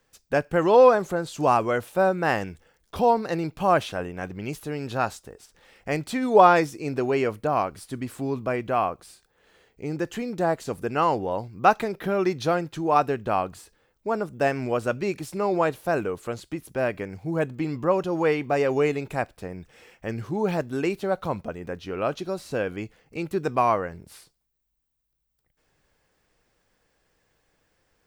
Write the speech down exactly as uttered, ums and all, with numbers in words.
that Perrault and Francois were fair men, calm and impartial in administering justice, and too wise in the way of dogs to be fooled by dogs. In the twin decks of the novel, Buck and Curly joined two other dogs. One of them was a big snow-white fellow from Spitzbergen who had been brought away by a whaling captain, and who had later accompanied a geological survey into the Barents.